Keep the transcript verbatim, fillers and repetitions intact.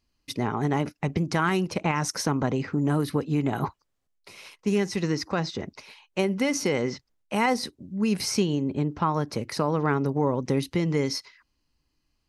now, and I've, I've been dying to ask somebody who knows what you know the answer to this question. And this is, as we've seen in politics all around the world, there's been this